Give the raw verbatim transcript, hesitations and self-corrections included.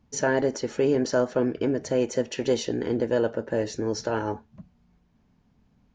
decided to free himself from imitative tradition and develop a personal style.